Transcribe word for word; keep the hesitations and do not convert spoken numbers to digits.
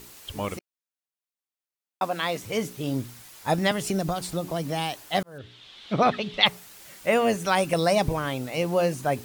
It's motivating. Galvanized his team. I've never seen the Bucks look like that ever. Like that. It was like a layup line. It was like